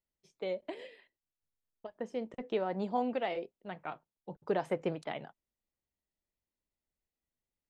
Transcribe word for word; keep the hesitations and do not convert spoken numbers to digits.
して、私の時はにほんぐらいなんか送らせてみたいな。